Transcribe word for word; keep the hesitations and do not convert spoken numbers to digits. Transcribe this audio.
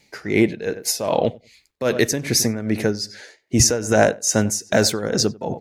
created it. So, but it's interesting then because he says that since Ezra is a book